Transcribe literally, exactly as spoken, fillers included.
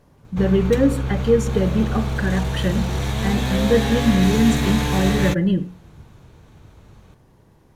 The rebels accused Deby of corruption and embezzling millions in oil revenue.